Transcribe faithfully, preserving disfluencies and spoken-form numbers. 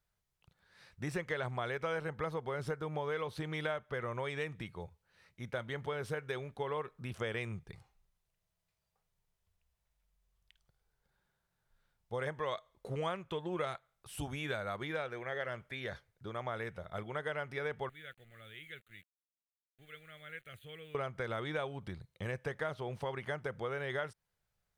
Dicen que las maletas de reemplazo pueden ser de un modelo similar, pero no idéntico. Y también pueden ser de un color diferente. Por ejemplo, ¿cuánto dura su vida, la vida de una garantía, de una maleta? Alguna garantía de por vida, como la de Eagle Creek, cubren una maleta solo durante la vida útil. En este caso, un fabricante puede negarse